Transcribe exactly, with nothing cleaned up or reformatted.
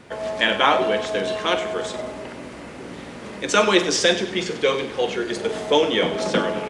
and about which there's a controversy. In some ways, the centerpiece of Dogon culture is the Fonyo ceremony.